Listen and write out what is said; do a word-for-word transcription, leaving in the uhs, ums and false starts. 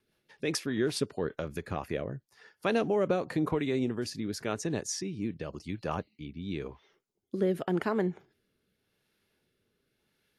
Thanks for your support of the Coffee Hour. Find out more about Concordia University, Wisconsin at c u w dot e d u. Live uncommon.